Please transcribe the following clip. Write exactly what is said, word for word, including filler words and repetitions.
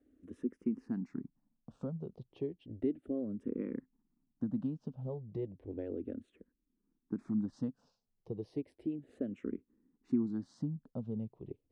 the sixteenth century, affirmed that the church did fall into error, that the gates of hell did prevail against her, that from the sixth to the sixteenth century she was a sink of iniquity,